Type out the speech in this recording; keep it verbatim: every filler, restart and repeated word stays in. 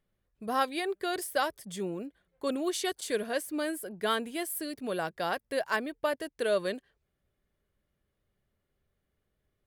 بھاویَن کٔر ستھ جوٗن کُنہٕ وُہ شتھ شُراہ ہَس منٛز گاندھی یَس سۭتۍ مُلاقات تہٕ اَمہِ پتہٕ ترٲوٕن۔